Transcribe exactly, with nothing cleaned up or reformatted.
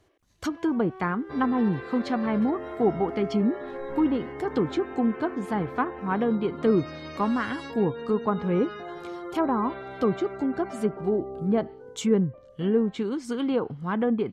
Thông tư bảy mươi tám năm hai nghìn không trăm hai mươi mốt của Bộ Tài chính quy định các tổ chức cung cấp giải pháp hóa đơn điện tử có mã của cơ quan thuế. Theo đó, tổ chức cung cấp dịch vụ nhận, truyền, lưu trữ dữ liệu hóa đơn điện